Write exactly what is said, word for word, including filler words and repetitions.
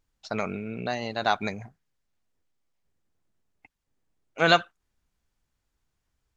สนุนได้ระดับหนึ่งครับแล้ว